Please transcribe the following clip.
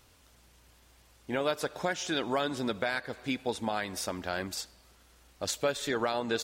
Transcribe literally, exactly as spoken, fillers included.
You know, that's a question that runs in the back of people's minds sometimes, especially around this